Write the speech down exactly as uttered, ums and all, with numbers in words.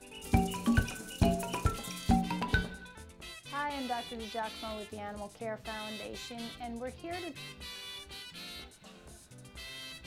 Hi, I'm Doctor DiGiacomo with the Animal Care Foundation, and we're here to